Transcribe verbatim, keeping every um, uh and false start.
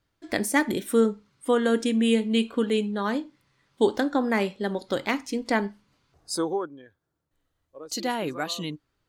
Cảnh sát địa phương Volodymyr Nikulin nói, vụ tấn công này là một tội ác chiến tranh. Today, Russian